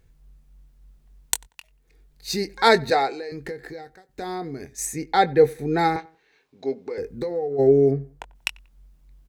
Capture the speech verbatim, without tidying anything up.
Tsi adza le ŋkekea katã me si aɖe fu na gogbedɔwɔwɔwo.